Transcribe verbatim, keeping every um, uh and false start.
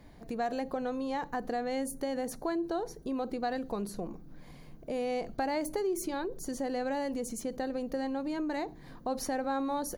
Activar la economía a través de descuentos y motivar el consumo. Eh, para esta edición, se celebra del diecisiete al veinte de noviembre, observamos